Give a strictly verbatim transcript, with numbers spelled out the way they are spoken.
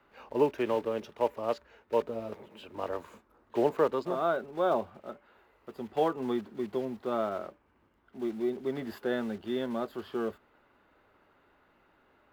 Although two nil down, it's a tough ask, but uh, it's a matter of going for it, doesn't it? Uh, well, uh, it's important we we don't uh, we, we we need to stay in the game. That's for sure.